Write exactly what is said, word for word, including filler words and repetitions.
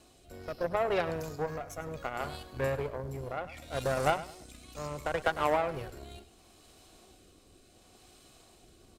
Satu hal yang gue nggak sangka dari All New Rush adalah uh, tarikan awalnya.